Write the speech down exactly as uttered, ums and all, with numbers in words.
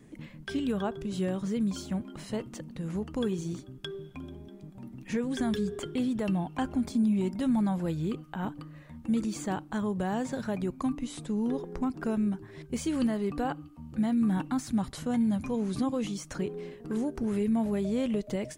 qu'il y aura plusieurs émissions faites de vos poésies. Je vous invite évidemment à continuer de m'en envoyer à melissa arobase radio campus tour point com. Et si vous n'avez pas même un smartphone pour vous enregistrer, vous pouvez m'envoyer le texte